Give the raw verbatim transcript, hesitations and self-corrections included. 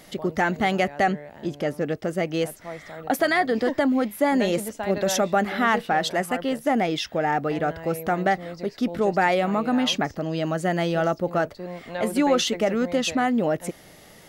Csak után pengettem, így kezdődött az egész. Aztán eldöntöttem, hogy zenész, pontosabban hárfás leszek, és zeneiskolába iratkoztam be, hogy kipróbáljam magam, és megtanuljam a zenei alapokat. Ez jól sikerült, és már nyolc